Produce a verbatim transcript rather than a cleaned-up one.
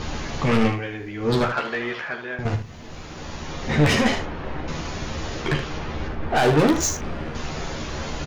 Con el nombre de Dios, bajarle y dejarle a... ¿Al dos?